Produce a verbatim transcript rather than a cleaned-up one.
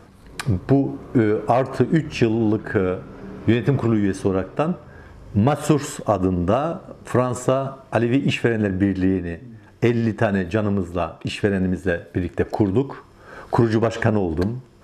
bu artı üç yıllık yönetim kurulu üyesi olaraktan Matsurs adında Fransa Alevi İşverenler Birliği'ni elli tane canımızla, işverenimizle birlikte kurduk. Kurucu başkanı oldum.